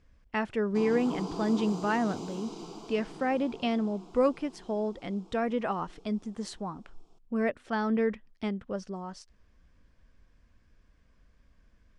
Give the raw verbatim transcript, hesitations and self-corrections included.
After rearing and plunging violently, the affrighted animal broke its hold and darted off into the swamp, where it floundered and was lost.